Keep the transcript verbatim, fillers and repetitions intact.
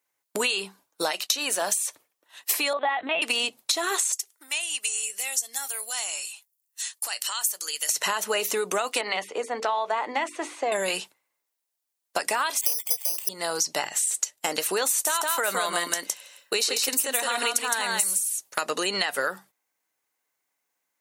We, like Jesus, feel that maybe, just maybe, there's another way. Quite possibly this pathway through brokenness isn't all that necessary. But God seems to think he knows best. And if we'll stop, stop for, a, for moment, a moment, we should, we should consider, consider how many times, times, probably never,